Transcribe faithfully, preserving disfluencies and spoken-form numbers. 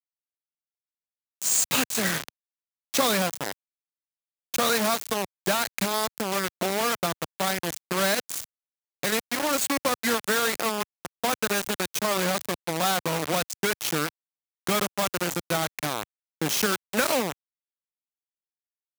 Sponsor. Charlie Hustle. Charlie Hustle dot com to learn more about the finest threads. And if you want to swoop up your very own Fundamism and Charlie Hustle collabo, What's Good shirt, go to Fundamism dot com. The shirt known